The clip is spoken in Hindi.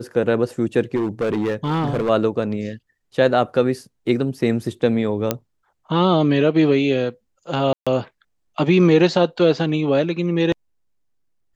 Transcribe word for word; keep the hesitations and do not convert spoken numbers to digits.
कर रहा है बस फ्यूचर के ऊपर ही है, घर हाँ वालों का नहीं है। शायद आपका भी स- एकदम सेम सिस्टम ही होगा। हाँ, मेरा भी वही है। अ, अभी मेरे साथ तो ऐसा नहीं हुआ है, लेकिन मेरे